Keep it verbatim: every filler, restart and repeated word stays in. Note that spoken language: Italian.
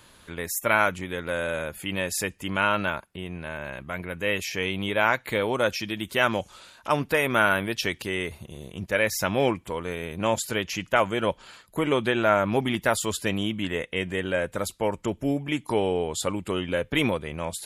le stragi del fine settimana in Bangladesh e in Iraq. Ora ci dedichiamo a un tema invece che interessa molto le nostre città, ovvero quello della mobilità sostenibile e del trasporto pubblico. Saluto il primo dei nostri